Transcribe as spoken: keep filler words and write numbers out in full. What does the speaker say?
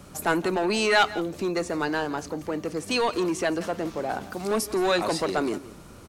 Bastante movida, un fin de semana además con puente festivo, iniciando esta temporada. ¿Cómo estuvo el Así comportamiento? Es.